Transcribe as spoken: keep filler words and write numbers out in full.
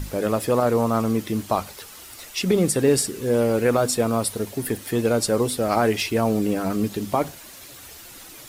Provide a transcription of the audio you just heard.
că relaționul are un anumit impact. Și bineînțeles, relația noastră cu Federația Rusă are și ea un anumit impact,